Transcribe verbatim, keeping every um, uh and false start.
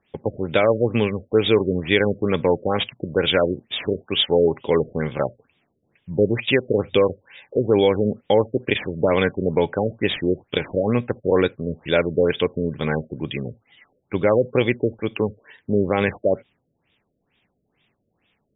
потвърждава възможността за организирането на балканските държави срещу своя отколесен враг. Бъдещият раздор е заложен още при създаването на Балканския съюз през ранната пролет на хиляда деветстотин и дванадесета година. Тогава правителството на Иван Евстатий